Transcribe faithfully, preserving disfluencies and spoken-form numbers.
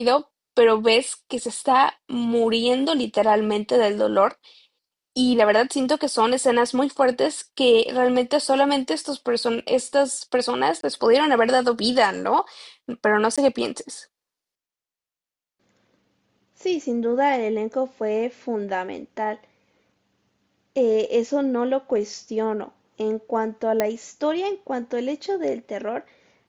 ido, pero ves que se está muriendo literalmente del dolor. Y la verdad siento que son escenas muy fuertes que realmente solamente estos person- estas personas les pudieron haber dado vida, ¿no? Pero no sé qué pienses. Sí, sin duda el elenco fue fundamental. Eh, eso no lo cuestiono. En cuanto a la historia, en cuanto al hecho del terror,